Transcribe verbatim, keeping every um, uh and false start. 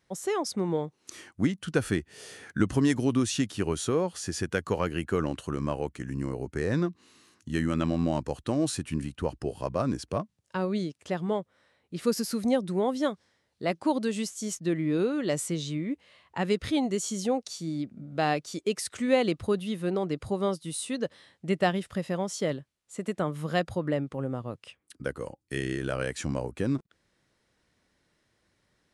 C'est en ce moment. Oui, tout à fait. Le premier gros dossier qui ressort, c'est cet accord agricole entre le Maroc et l'Union européenne. Il y a eu un amendement important, c'est une victoire pour Rabat, n'est-ce pas? Ah oui, clairement. Il faut se souvenir d'où on vient. La Cour de justice de l'U E, la C J U, avait pris une décision qui, bah, qui excluait les produits venant des provinces du Sud des tarifs préférentiels. C'était un vrai problème pour le Maroc. D'accord. Et la réaction marocaine?